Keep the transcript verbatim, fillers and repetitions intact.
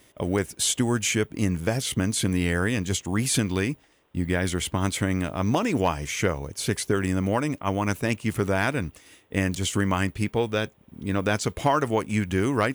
uh, with stewardship investments in the area. And just recently, you guys are sponsoring a MoneyWise show at six thirty in the morning. I want to thank you for that and and just remind people that, you know, that's a part of what you do, right?